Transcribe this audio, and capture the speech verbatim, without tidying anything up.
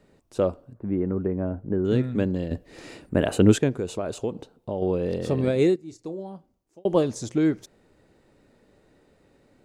så vi er endnu længere nede, ikke? Mm. Men, øh, men altså, nu skal han køre Schweiz rundt. Og, øh, som jo er et af de store forberedelsesløb.